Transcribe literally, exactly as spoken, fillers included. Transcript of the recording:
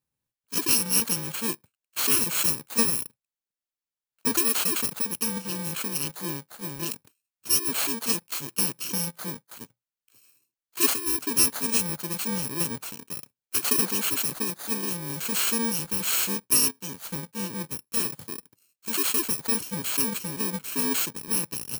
这个呢可能是射手座。那这个射手座的暗黑呢是来自自恋，他们是个只爱他自己。其实呢，提到自恋，我觉得是没有问题的。而且我觉得射手座的自恋呢是深埋在十八底层地狱的恶火。只是射手座很擅长用天使的外表来